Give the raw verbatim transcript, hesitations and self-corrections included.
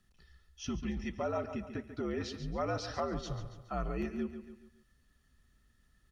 Su principal arquitecto es Wallace Harrison, a raíz de un